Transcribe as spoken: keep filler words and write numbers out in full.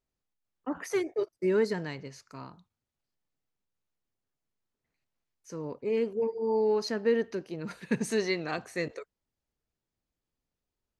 アクセント強いじゃないですか。そう、英語を喋る時のフランス人のアクセント。